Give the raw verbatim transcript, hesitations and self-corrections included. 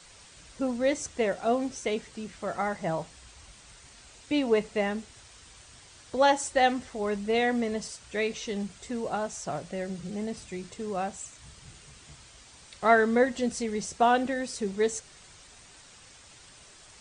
who risk their own safety for our health. Be with them. Bless them for their ministration to us, or their ministry to us. Our emergency responders who risk